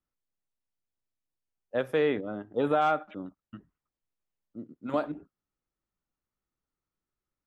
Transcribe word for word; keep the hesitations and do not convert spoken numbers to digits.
É feio, é. Exato. Não é,